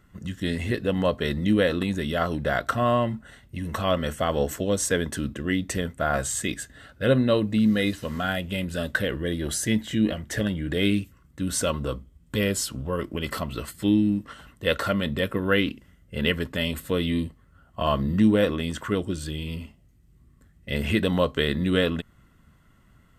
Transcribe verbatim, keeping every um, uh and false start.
You can hit them up at new at leans at yahoo dot com. You can call them at five oh four, seven two three, one oh five six. Let them know D-Mace from Mind Games Uncut Radio sent you. I'm telling you, they do some of the best work when it comes to food. They'll come and decorate and everything for you. Um, New at Leans Creole Cuisine. And hit them up at New at Leans.